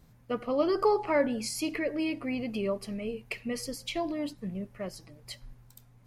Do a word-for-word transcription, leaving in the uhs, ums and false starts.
The political parties secretly agreed a deal to make Missus Childers the new president.